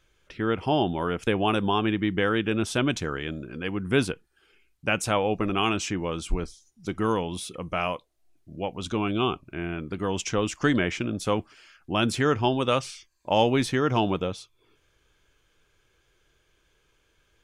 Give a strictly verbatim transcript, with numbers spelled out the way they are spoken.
here at home, or if they wanted mommy to be buried in a cemetery, and, and they would visit. That's how open and honest she was with the girls about what was going on. And the girls chose cremation. And so Len's here at home with us, always here at home with us.